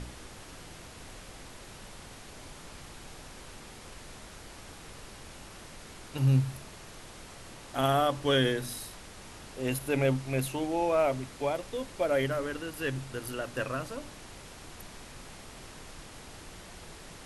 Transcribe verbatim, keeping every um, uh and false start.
Ujú. Ah, pues, este, me, me subo a mi cuarto para ir a ver desde, desde la terraza.